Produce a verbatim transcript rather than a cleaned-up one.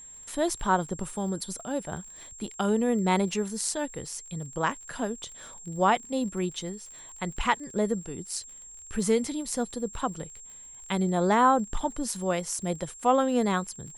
The first part of the performance was over, the owner and manager of the circus, in a black coat, white knee breeches, and patent leather boots, presented himself to the public, and in a loud, pompous voice made the following announcement.